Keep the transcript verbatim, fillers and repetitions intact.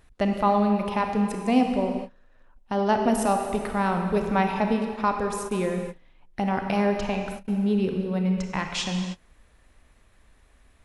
Then, following the captain's example, I let myself be crowned with my heavy copper sphere, and our air tanks immediately went into action.